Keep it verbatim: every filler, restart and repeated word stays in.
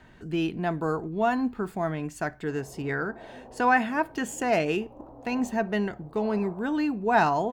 the number one performing sector this year. So I have to say, things have been going really well.